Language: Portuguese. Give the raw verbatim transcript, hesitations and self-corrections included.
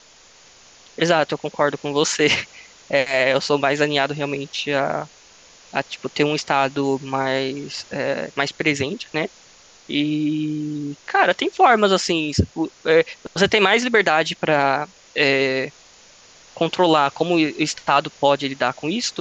Exato, eu concordo com você. É, eu sou mais alinhado realmente a, a tipo, ter um estado mais, é, mais presente, né? E, cara, tem formas assim. o- é, você tem mais liberdade para controlar como o Estado pode lidar com isso,